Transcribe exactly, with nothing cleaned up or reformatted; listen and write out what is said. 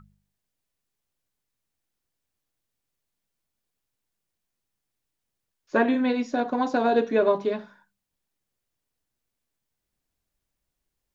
Salut Mélissa, comment ça va depuis avant-hier?